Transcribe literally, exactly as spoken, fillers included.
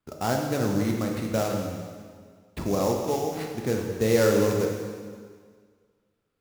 I'm going to read my two thousand twelve goals because they are a little bit